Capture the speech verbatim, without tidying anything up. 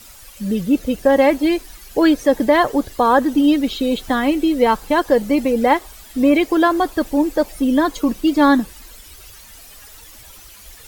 मिगी फिकर ऐ जे होई सकदा ऐ उत्पाद दियें विशेशताएं दी व्याख्या करदे बेल्लै मेरे कोला म्हत्तवपूर्ण तफसीलां छुड़की जान।